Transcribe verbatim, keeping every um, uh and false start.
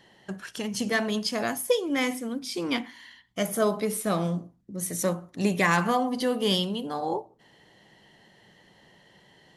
Porque antigamente era assim, né? Você não tinha essa opção. Você só ligava um videogame no